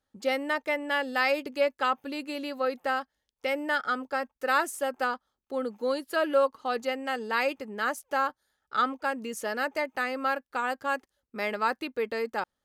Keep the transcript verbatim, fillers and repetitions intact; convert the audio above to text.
जेन्ना केन्ना लायट गे कापली गेली वयता तेन्ना आमकां त्रास जाता पूण गोंयचो लोक हो जेन्ना लायट नासता आमकां दिसना त्या टायमार काळखांत मेणवाती पेटयता